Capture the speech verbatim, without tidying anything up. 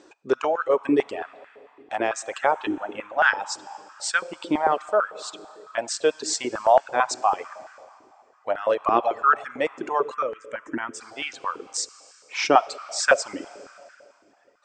The door opened again, and as the captain went in last, so he came out first, and stood to see them all pass by him. When Ali Baba heard him make the door close by pronouncing these words, "Shut, Sesame,"